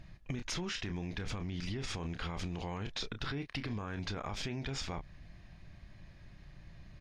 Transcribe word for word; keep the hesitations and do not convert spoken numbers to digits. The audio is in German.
Mit Zustimmung der Familie von Gravenreuth trägt die Gemeinde Affing das Wappen